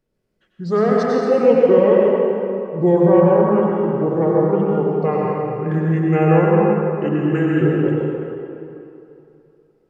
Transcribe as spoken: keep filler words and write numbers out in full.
¿Y sabes qué fue lo peor? Borraron el, borraron el portal, eliminaron el medio.